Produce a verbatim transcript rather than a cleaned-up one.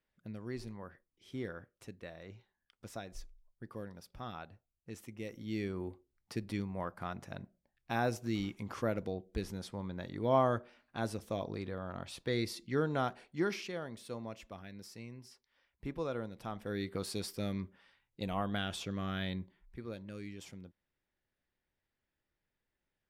And the reason we're here today, besides recording this pod, is to get you to do more content. As the incredible businesswoman that you are, as a thought leader in our space, you're not, you're sharing so much behind the scenes. People that are in the Tom Ferry ecosystem, in our mastermind, people that know you just from the